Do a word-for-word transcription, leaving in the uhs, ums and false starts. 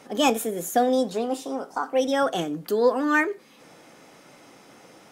Again, this is the Sony Dream Machine with clock radio and dual alarm.